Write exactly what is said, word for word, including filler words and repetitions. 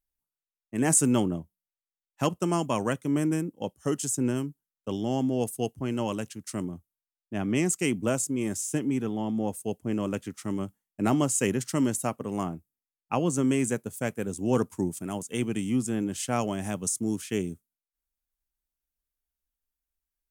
And that's a no-no. Help them out by recommending or purchasing them the Lawnmower four point oh electric trimmer. Now, Manscaped blessed me and sent me the Lawnmower four point oh electric trimmer, and I must say, this trimmer is top of the line. I was amazed at the fact that it's waterproof, and I was able to use it in the shower and have a smooth shave.